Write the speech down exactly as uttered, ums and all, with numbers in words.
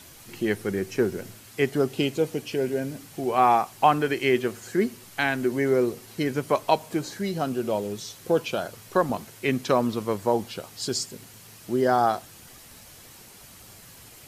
care for their children. It will cater for children who are under the age of three, and we will cater for up to three hundred dollars per child per month in terms of a voucher system. We are